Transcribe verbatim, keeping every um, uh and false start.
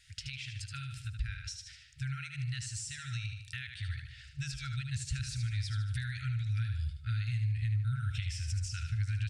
interpretations of the past. They're not even necessarily accurate. This is why witness testimonies are very unreliable uh, in, in murder cases and stuff, because they're just